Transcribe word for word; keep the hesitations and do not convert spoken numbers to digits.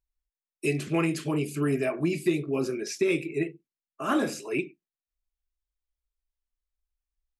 in twenty twenty-three that we think was a mistake. It, honestly,